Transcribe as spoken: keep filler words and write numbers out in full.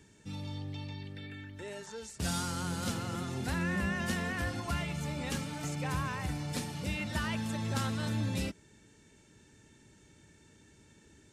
There's a starman waiting in the sky. He'd like to come and meet